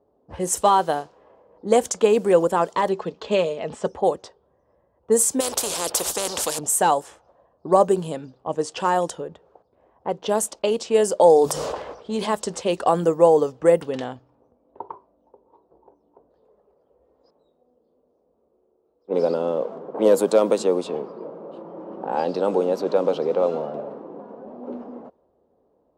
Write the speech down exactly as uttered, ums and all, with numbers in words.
His father left Gabriel without adequate care and support. This meant he had to fend for himself, robbing him of his childhood. At just eight years old, he'd have to take on the role of breadwinner. Ndikana kunyazotamba cheko cheko. Ah ndinambonyazotamba zvakaita vamwana.